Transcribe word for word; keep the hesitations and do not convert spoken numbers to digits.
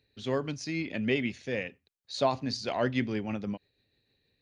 absorbency and maybe fit, softness is arguably one of the most